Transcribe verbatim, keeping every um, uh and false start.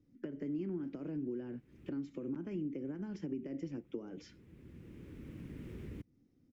Pertanyien a una torre angular, transformada i integrada als habitatges actuals.